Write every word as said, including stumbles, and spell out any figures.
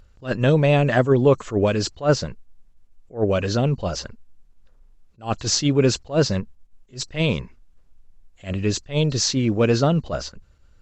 Let no man ever look for what is pleasant, or what is unpleasant. Not to see what is pleasant is pain, and it is pain to see what is unpleasant.